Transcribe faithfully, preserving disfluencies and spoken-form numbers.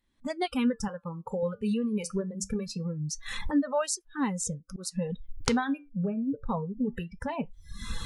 Then there came a telephone call at the Unionist Women's Committee rooms, and the voice of Hyacinth was heard, demanding when the poll would be declared.